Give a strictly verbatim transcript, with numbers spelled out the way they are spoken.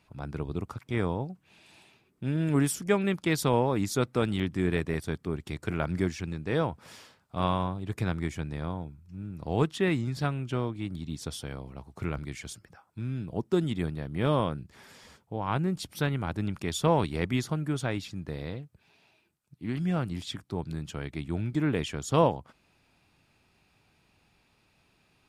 만들어 보도록 할게요. 음, 우리 수경님께서 있었던 일들에 대해서 또 이렇게 글을 남겨주셨는데요. 어, 이렇게 남겨주셨네요. 음, 어제 인상적인 일이 있었어요. 라고 글을 남겨주셨습니다. 음, 어떤 일이었냐면, 어, 아는 집사님 아드님께서 예비 선교사이신데, 일면 일식도 없는 저에게 용기를 내셔서,